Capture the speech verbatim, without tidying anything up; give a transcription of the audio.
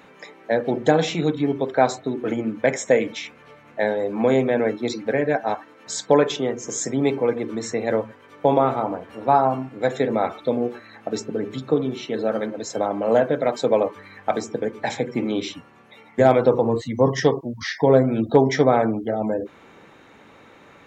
u dalšího dílu podcastu Lean Backstage. Moje jméno je Jiří Breda a společně se svými kolegy v Misi Hero pomáháme vám ve firmách k tomu, abyste byli výkonnější a zároveň, aby se vám lépe pracovalo, abyste byli efektivnější. Děláme to pomocí workshopů, školení, koučování, děláme